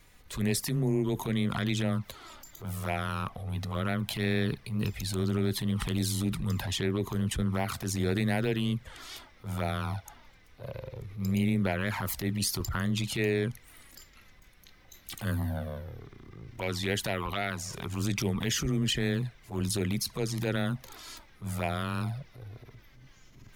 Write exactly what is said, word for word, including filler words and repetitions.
تونستیم مرور بکنیم علی جان و امیدوارم که این اپیزود رو بتونیم خیلی زود منتشر بکنیم چون وقت زیادی نداریم و میریم برای هفته بیست و پنجی که بازیاش در واقع از روز جمعه شروع میشه. وولز و لیدز بازی دارن و